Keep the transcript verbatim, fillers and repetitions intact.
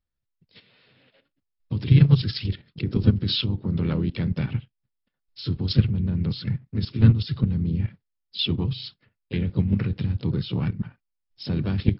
Podríamos decir que todo empezó cuando la oí cantar, su voz hermanándose, mezclándose con la mía. Su voz era como un retrato de su alma, salvaje